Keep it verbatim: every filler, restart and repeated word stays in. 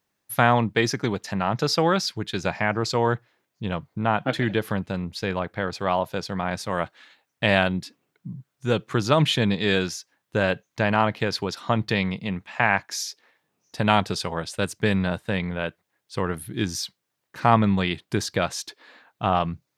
found basically with Tenontosaurus, which is a hadrosaur, you know, not okay. too different than, say, like Parasaurolophus or Maiasaura. And the presumption is that Deinonychus was hunting in packs Tenontosaurus. That's been a thing that sort of is commonly discussed. Um,